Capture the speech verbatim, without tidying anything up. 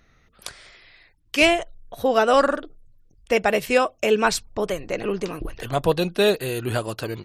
¿Qué jugador te pareció el más potente en el último encuentro? El más potente, eh, Luis Acosta. Me,